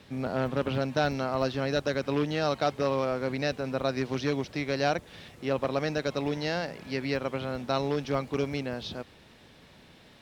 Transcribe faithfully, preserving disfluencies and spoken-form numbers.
representant a la Generalitat de Catalunya, el cap del Gabinet de Radiodifusió, Agustí Gallarch, i al Parlament de Catalunya hi havia representant-lo en Joan Coromines.